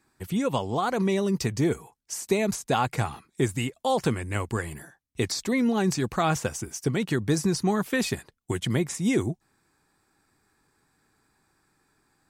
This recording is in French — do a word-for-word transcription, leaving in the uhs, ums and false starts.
If you have a lot of mailing to do, Stamps dot com is the ultimate no-brainer. It streamlines your processes to make your business more efficient, which makes you